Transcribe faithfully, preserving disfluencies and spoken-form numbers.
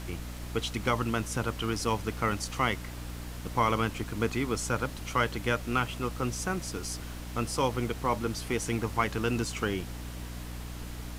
which the government set up to resolve the current strike. The parliamentary committee was set up to try to get national consensus on solving the problems facing the vital industry.